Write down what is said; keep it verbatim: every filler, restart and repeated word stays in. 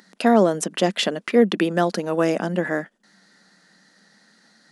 Carolyn's objection appeared to be melting away under her.